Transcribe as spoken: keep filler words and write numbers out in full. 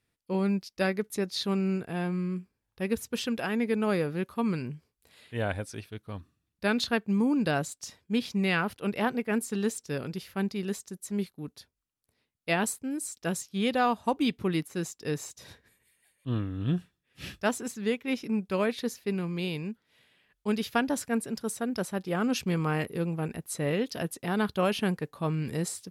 Und da gibt es jetzt schon, ähm, da gibt es bestimmt einige neue. Willkommen. Ja, herzlich willkommen. Dann schreibt Moondust, mich nervt, und er hat eine ganze Liste und ich fand die Liste ziemlich gut. Erstens, dass jeder Hobbypolizist ist. Mhm. Das ist wirklich ein deutsches Phänomen. Und ich fand das ganz interessant, das hat Janusz mir mal irgendwann erzählt, als er nach Deutschland gekommen ist,